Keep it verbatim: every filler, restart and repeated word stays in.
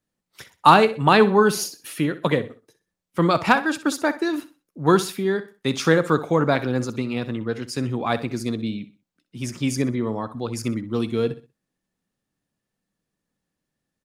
I my worst fear. Okay, from a Packers perspective, worst fear, they trade up for a quarterback and it ends up being Anthony Richardson, who I think is going to be he's he's going to be remarkable. He's going to be really good.